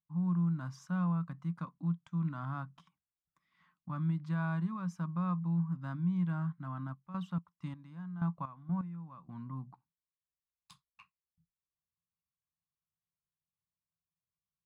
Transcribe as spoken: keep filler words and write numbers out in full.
huru na sawa katika utu na haki. Wamejaliwa sababu dhamira na wanapaswa kutendeana kwa moyo wa undugu.